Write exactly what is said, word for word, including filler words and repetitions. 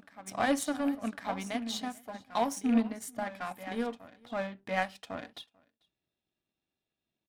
des Äußeren und Kabinettschef und Außenminister Graf Leopold Berchtold.